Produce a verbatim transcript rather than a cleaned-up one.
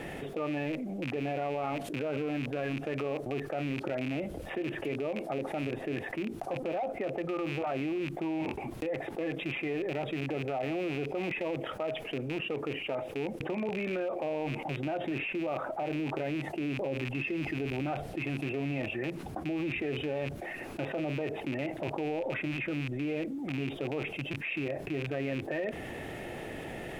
ze strony generała zarządzającego wojskami Ukrainy, Syrskiego, Aleksander Syrski. Operacja tego rodzaju, i tu eksperci się raczej zgadzają, że to musiało trwać przez dłuższy okres czasu. Tu mówimy o znacznych siłach armii ukraińskiej od dziesięciu do dwunastu tysięcy żołnierzy. Mówi się, że na stan obecny około osiemdziesiąt dwie miejscowości czy wsie jest zajęte.